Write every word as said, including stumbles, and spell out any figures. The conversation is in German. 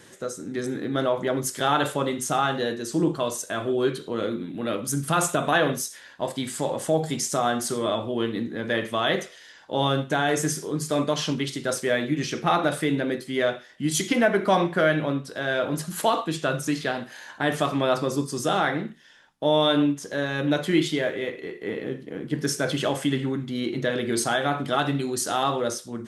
Das, wir sind immer noch, wir haben uns gerade von den Zahlen der, des Holocaust erholt oder, oder sind fast dabei, uns auf die Vor Vorkriegszahlen zu erholen in, äh, weltweit. Und da ist es uns dann doch schon wichtig, dass wir jüdische Partner finden, damit wir jüdische Kinder bekommen können und äh, unseren Fortbestand sichern, einfach mal das mal so zu sagen. Und ähm, natürlich hier äh, äh, gibt es natürlich auch viele Juden, die interreligiös heiraten, gerade in den U S A, wo das wo